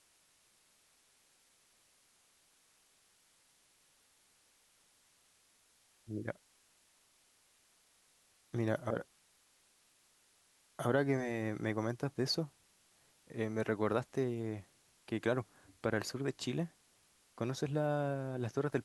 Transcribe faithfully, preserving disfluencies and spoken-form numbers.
Mira, mira, ahora, ahora que me, me comentas de eso, eh, me recordaste que, claro, para el sur de Chile, ¿conoces la- las Torres del